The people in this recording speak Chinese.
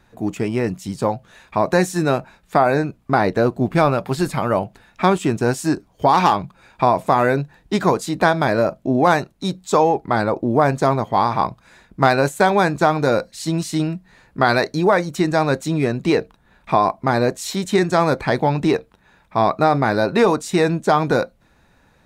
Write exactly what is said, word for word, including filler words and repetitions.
股权也很集中。好，但是呢，法人买的股票呢不是长荣，他们选择是华航。好，法人一口气单买了五万，一周买了五万张的华航，买了三万张的新兴，买了一万一千张的金源电，好，买了七千张的台光电，好，那买了六千张的